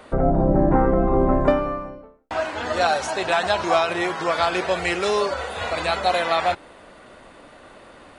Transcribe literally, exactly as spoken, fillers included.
Ya, setidaknya dua, dua kali pemilu ternyata relawan